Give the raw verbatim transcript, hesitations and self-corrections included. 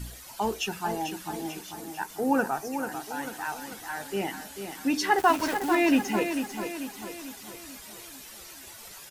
ultra high-end information that all of us all of us find out in the Caribbean. We chat about what it really takes